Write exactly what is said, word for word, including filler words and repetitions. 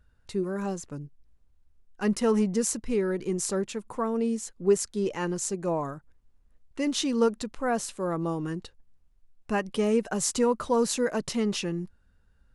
to her husband, until he disappeared in search of cronies, whiskey, and a cigar. Then she looked depressed for a moment, but gave a still closer attention